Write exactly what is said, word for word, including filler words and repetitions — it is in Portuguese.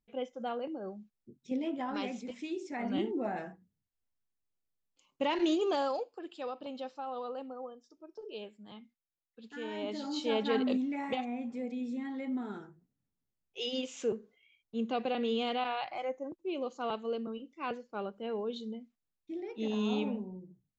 para estudar alemão. Que legal, mas e é difícil a né? língua? Para mim, não, porque eu aprendi a falar o alemão antes do português, né? Porque ah, então a gente sua é de família ori... é de origem alemã. Isso. Então, para mim, era, era tranquilo. Eu falava alemão em casa, eu falo até hoje, né? Que legal! E...